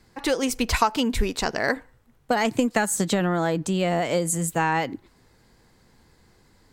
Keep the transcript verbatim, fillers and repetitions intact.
have to at least be talking to each other. But I think that's the general idea is, is that